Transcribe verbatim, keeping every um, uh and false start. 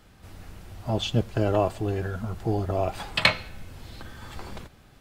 I'll snip that off later or pull it off.